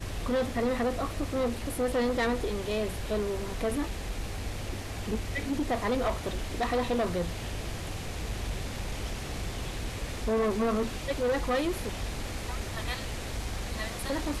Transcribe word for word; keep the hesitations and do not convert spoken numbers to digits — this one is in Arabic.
كل ما تتعلمي حاجات اكتر كل ما بتحسي مثلا ان انت عملتي انجاز حلو وهكذا، بتحسي ان انت تتعلمي اكتر، ده حاجه حلوه بجد. هو ما بتذاكري ده كويس